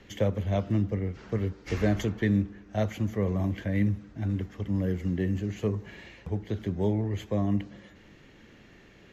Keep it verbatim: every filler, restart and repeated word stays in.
Stop it happening, but it, but it prevents it being absent for a long time and putting lives in danger. So I hope that they will respond.